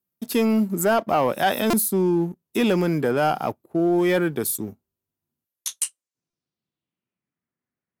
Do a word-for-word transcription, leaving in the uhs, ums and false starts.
Cikin zaɓa wa ‘ya'yansu ilimin da za a koyar da su.